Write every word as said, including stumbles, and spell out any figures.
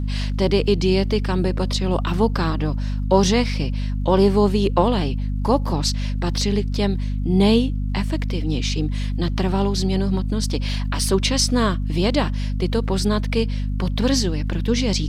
Tedy i diety, kam by patřilo avokádo, ořechy, olivový olej, kokos, patřily k těm nejefektivnějším na trvalou změnu hmotnosti. A současná věda tyto poznatky potvrzuje, protože říká,